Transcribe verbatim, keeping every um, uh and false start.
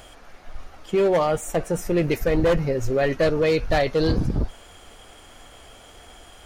Cuevas successfully defended his welterweight title.